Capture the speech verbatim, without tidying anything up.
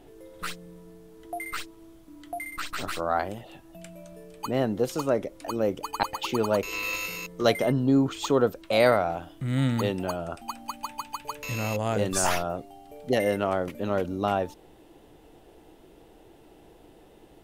Right. Man, this is like like actually like like a new sort of era mm. in uh in our lives. In uh yeah, in our in our lives.